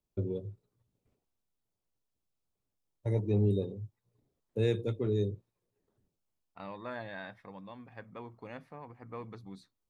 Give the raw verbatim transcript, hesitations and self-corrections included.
حلوة. حاجات جميلة يعني. ايه بتاكل ايه؟ انا والله يعني في رمضان بحب قوي الكنافه وبحب قوي البسبوسه.